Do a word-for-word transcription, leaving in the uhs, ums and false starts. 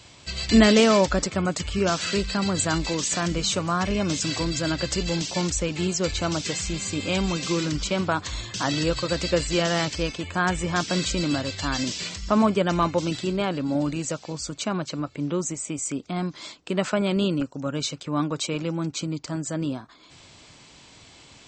Na leo katika matukio ya Afrika, mwenzangu Sande Shomari amezungumza na katibu mkuu msaidizi wa chama cha C C M Mwigulu Nchemba aliyeko katika ziara yake ya kikazi hapa nchini Marekani. Pamoja na mambo mengine, alimuuliza kuhusu chama cha Mapinduzi C C M kinafanya nini kuboresha kiwango cha elimu nchini Tanzania.